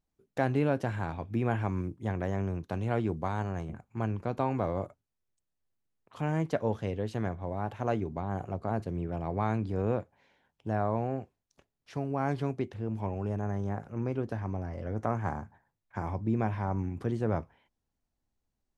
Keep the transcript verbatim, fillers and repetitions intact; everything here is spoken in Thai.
การที่เราจะหาฮอบบี้มาทำอย่างใดอย่างหนึ่งตอนที่เราอยู่บ้านอะไรเงี้ยมันก็ต้องแบบว่าค่อนข้างจะโอเคด้วยใช่ไหมเพราะว่าถ้าเราอยู่บ้านอะเราก็อาจจะมีเวลาว่างเยอะแล้วช่วงว่างช่วงปิดเทอมของโรงเรียนอะไรเงี้ยเราไม่รู้จะทำอะไรเราก็ต้องหาหาฮอบบี้มาทำเพื่อที่จะแบบ